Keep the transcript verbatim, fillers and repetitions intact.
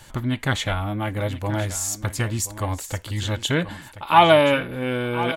pewnie Kasia nagrać, bo ona jest specjalistką od takich rzeczy, ale,